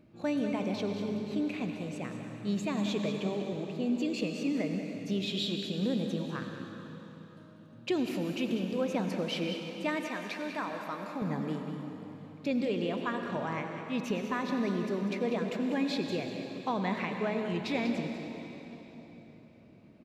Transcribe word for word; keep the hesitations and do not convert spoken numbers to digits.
欢迎大家收听《听看天下》，以下是本周五篇精选新闻及时事评论的精华。政府制定多项措施，加强车道防控能力。针对莲花口岸日前发生的一宗车辆冲关事件，澳门海关与治安警